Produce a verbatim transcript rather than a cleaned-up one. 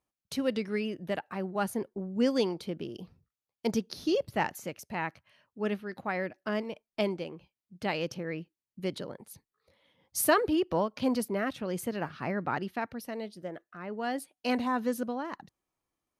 to a degree that I wasn't willing to be. And to keep that six pack would have required unending dietary vigilance. Some people can just naturally sit at a higher body fat percentage than I was and have visible abs.